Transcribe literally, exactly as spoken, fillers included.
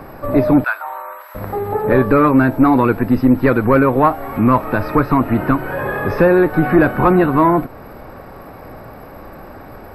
et son talent. Elle dort maintenant dans le petit cimetière de Bois-le-Roi, morte à soixante-huit ans, celle qui fut la première vente